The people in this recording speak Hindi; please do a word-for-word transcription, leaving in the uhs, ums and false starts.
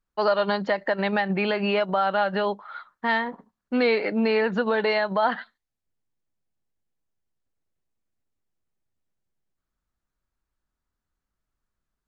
अगर उन्हें चेक करने मेहंदी लगी है बाहर आ जाओ, हैं, ने, नेल्स बड़े हैं बाहर।